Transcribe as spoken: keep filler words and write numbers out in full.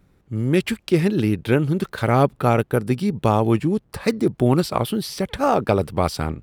مےٚ چھ کینٛہن لیڈرن ہنٛد خراب کارکردگی باوجود تھدِ بونس آسن سیٹھاہ غلط باسان۔